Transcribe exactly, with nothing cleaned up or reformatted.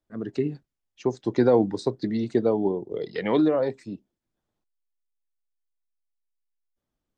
الامريكيه. شفته كده واتبسطت بيه كده و... و- يعني قول لي رايك فيه.